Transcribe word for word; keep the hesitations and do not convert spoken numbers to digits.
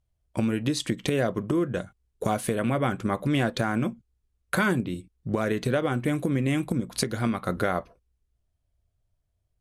omuri district ya Bududa kwaferamu abantu makumi ataano kandi bwaretera abantu enkumi n'enkumi kutegaho amaka gaabo.